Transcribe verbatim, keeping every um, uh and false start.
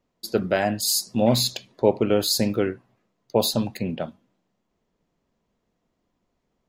It was the band's most popular single, "Possum Kingdom".